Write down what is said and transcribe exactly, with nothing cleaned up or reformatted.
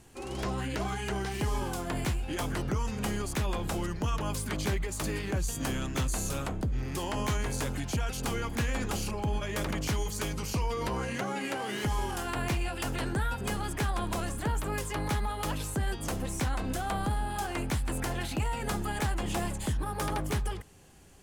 Ой-ой-ой-ой, я влюблен в нее с головой. Мама, встречай гостей, я с ней, она со мной. Все кричат, что я в ней нашел, а я кричу всей душой. Ой-ой-ой-ой, я влюблена в него с головой. Здравствуйте, мама, ваш сын теперь со мной. Ты скажешь ей, нам пора бежать. Мама в ответ только